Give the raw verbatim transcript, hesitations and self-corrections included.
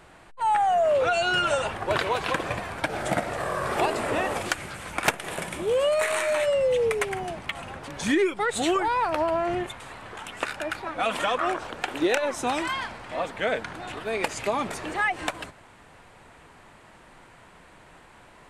Oh! Watch, watch, watch. Watch it. Woo! First boy. try. First try. That was double? Yeah, son. That was good. I think it stomped. He's high.